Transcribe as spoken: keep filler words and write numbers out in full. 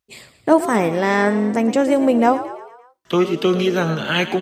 đâu phải là dành cho riêng mình đâu. Tôi thì tôi nghĩ rằng ai cũng